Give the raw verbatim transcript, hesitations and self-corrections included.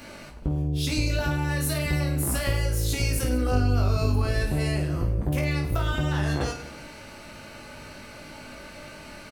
She lies and says she's in love with him. Can't find